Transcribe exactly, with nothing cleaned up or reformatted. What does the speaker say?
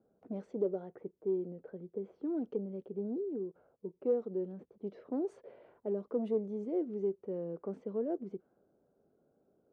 Merci d'avoir accepté notre invitation à Canal Académie, au au cœur de l'Institut de France. Alors comme je le disais, vous êtes, heu, cancérologue, vous êtes